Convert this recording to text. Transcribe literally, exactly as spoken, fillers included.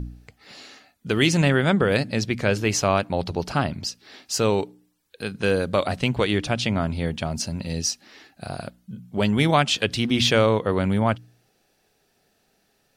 The reason they remember it is because they saw it multiple times. So the but I think what you're touching on here, Johnson, is uh, when we watch a T V show or when we watch